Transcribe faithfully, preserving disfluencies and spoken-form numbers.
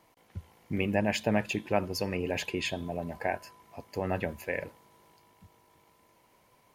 Minden este megcsiklandozom éles késemmel a nyakát, attól nagyon fél.